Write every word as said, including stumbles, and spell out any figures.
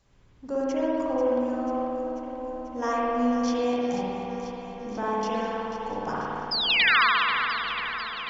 Gojokonyo, Lai Weijie, and Vajragopa.